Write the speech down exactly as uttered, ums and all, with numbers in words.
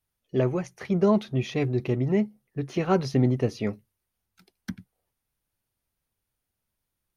La voix stridente du chef de cabinet le tira de ses méditations.